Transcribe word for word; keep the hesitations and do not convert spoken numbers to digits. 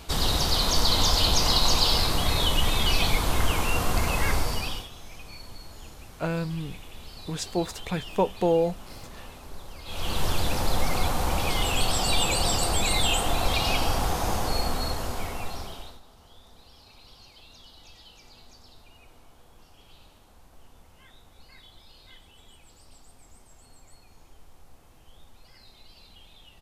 Um, was forced to play football.